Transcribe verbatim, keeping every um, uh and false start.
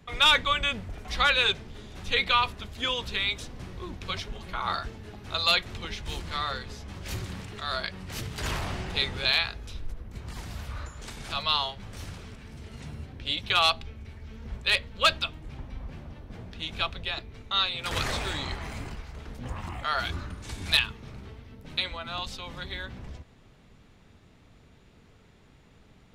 I'm not going to try to take off the fuel tanks. Ooh, pushable car. I like pushable cars. Alright. Take that. Come on. Peek up. Hey, what the? Peek up again. Ah, uh, you know what? Screw you. Alright. Now. Anyone else over here?